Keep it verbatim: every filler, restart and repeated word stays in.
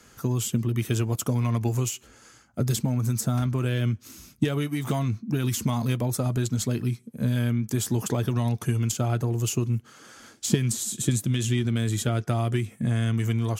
simply because of what's going on above us at this moment in time. But um, yeah, we, we've gone really smartly about our business lately. Um, this looks like a Ronald Koeman side all of a sudden. Since since the misery of the Merseyside derby, um, we've only lost